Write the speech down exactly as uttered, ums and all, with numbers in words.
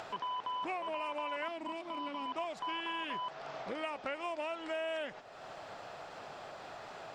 Como la voleó Robert Lewandowski. La pegó Valde.